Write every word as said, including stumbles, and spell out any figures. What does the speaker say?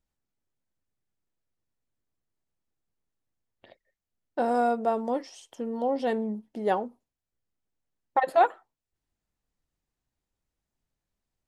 Euh, bah moi justement j'aime bien. Pas toi?